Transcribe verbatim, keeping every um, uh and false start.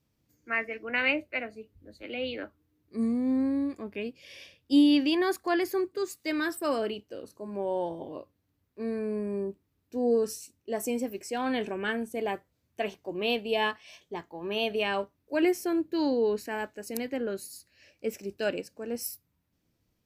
Más de alguna vez, pero sí, los he leído. Mm, ok. Y dinos, ¿cuáles son tus temas favoritos? Como mm, tus, la ciencia ficción, el romance, la tragicomedia, la comedia. ¿Cuáles son tus adaptaciones de los escritores? ¿Cuáles?